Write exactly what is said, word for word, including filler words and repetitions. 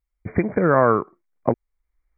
I think there are